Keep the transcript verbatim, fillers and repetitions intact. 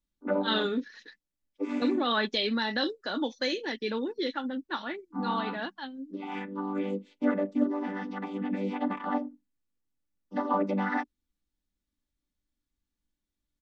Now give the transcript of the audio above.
Ừ, đúng rồi, chị mà đứng cỡ một tiếng là chị đuối, chị không đứng nổi, ngồi đỡ hơn.